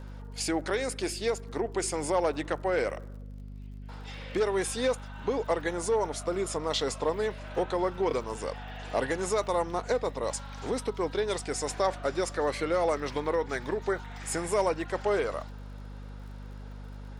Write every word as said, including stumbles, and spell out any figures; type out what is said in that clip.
Всеукраинский съезд группы Сензала Ди Капоэйра. Первый съезд был организован в столице нашей страны около года назад. Организатором на этот раз выступил тренерский состав одесского филиала международной группы Сензала Ди Капоэйра.